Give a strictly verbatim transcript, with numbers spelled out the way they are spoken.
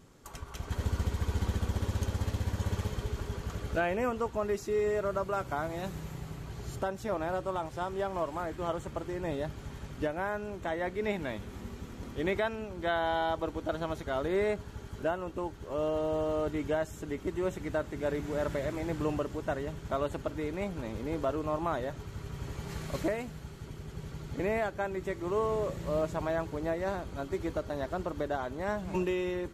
Nah, ini untuk kondisi roda belakang ya, stansioner atau langsam yang normal itu harus seperti ini ya. Jangan kayak gini nih. Ini kan nggak berputar sama sekali, dan untuk eh, digas sedikit juga sekitar tiga ribu R P M ini belum berputar ya. Kalau seperti ini nih, ini baru normal ya. Oke. Ini akan dicek dulu eh, sama yang punya ya. Nanti kita tanyakan perbedaannya di